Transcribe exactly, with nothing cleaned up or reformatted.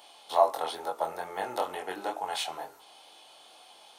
els altres independentment del nivell de coneixement.